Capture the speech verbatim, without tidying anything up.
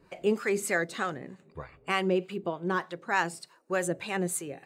increased serotonin right. and made people not depressed was a panacea.